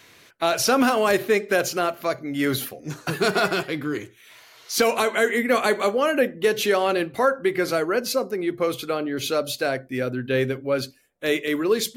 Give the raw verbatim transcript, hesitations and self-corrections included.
Uh, somehow I think that's not fucking useful. I agree. So I, I you know, I, I wanted to get you on in part because I read something you posted on your Substack the other day that was a, a really